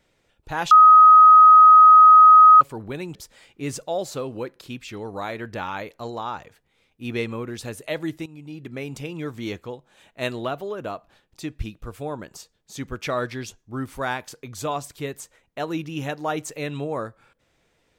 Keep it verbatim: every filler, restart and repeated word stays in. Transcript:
Passion for winning is also what keeps your ride or die alive. eBay Motors has everything you need to maintain your vehicle and level it up to peak performance. Superchargers, roof racks, exhaust kits, L E D headlights, and more.